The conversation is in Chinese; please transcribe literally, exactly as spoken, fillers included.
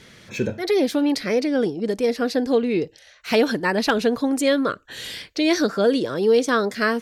是的，那这也说明茶叶这个领域的电商渗透率还有很大的上升空间嘛，这也很合理啊。因为像咖